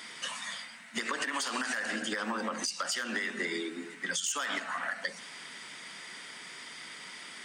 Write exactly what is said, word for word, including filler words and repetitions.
Después tenemos algunas características, digamos, de participación de, de, de los usuarios con respecto